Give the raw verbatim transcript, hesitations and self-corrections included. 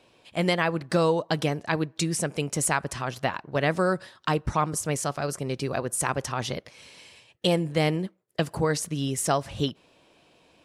And then I would go again, I would do something to sabotage that. Whatever I promised myself I was going to do, I would sabotage it. And then, of course, the self-hate.